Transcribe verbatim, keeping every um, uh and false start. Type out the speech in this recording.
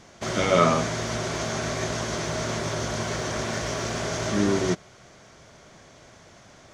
Uh, you